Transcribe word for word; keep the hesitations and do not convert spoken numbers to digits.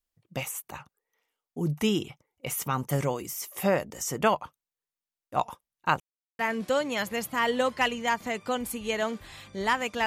bästa. Och det är Svante Roys födelsedag. Ja, allt. Antoñas de esta localidad consiguieron la declaración